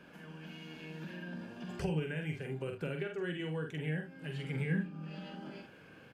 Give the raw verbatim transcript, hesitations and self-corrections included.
pull in anything, but uh, got the radio working here, as you can hear.